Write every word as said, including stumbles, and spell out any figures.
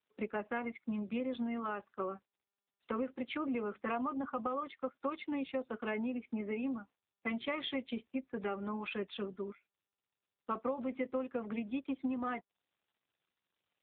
прикасались к ним бережно и ласково, что в их причудливых старомодных оболочках точно еще сохранились незримо тончайшие частицы давно ушедших душ. Попробуйте только вглядитесь внимательно.